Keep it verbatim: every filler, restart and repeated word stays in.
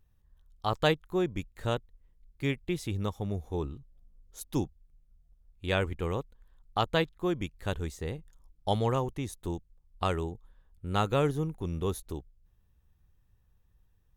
আটাইতকৈ বিখ্যাত কীৰ্তিচিহ্নসমূহ হ'ল স্তূপ; ইয়াৰ ভিতৰত আটাইতকৈ বিখ্যাত হৈছে অমৰাৱতী স্তূপ আৰু নাগাৰ্জুনকোণ্ড স্তূপ।